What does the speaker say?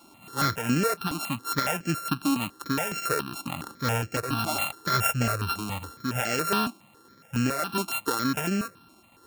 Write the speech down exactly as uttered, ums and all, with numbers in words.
Und bei mir kannst du zwei Disziplinen gleichzeitig machen. Das ist das Lehre. Die Halbe leidet dann